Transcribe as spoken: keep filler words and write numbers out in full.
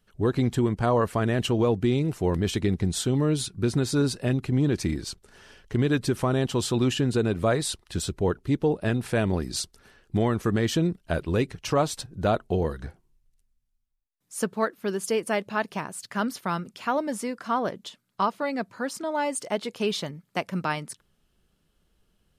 working to empower financial well-being for Michigan consumers, businesses, and communities. Committed to financial solutions and advice to support people and families. More information at lake trust dot org. Support for the Stateside podcast comes from Kalamazoo College, offering a personalized education that combines